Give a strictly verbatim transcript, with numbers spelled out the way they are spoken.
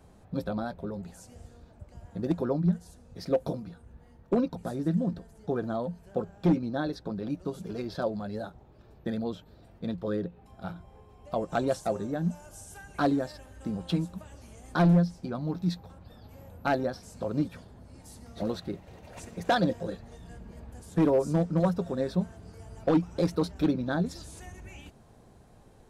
nuestra amada Colombia. En vez de Colombia, es Locombia, único país del mundo gobernado por criminales con delitos de lesa humanidad. Tenemos en el poder a, a alias Aureliano, alias Timochenko, alias Iván Mordisco, alias Tornillo. Son los que están en el poder. Pero no, no basta con eso. Hoy estos criminales